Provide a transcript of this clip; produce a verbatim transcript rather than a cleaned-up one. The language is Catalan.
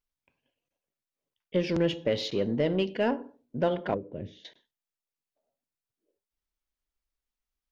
És una espècie endèmica del Caucas.